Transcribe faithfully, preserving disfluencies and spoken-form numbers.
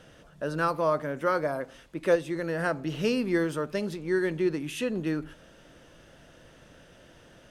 as an alcoholic and a drug addict, because you're going to have behaviors or things that you're going to do that you shouldn't do.